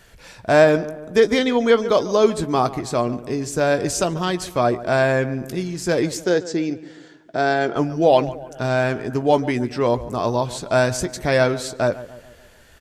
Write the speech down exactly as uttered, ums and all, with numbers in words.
Um, the, the only one we haven't got loads of markets on is uh, is Sam Hyde's fight. Um, he's uh, he's thirteen um, and one. Um, the one being the draw, not a loss. Uh, six K Os. Uh,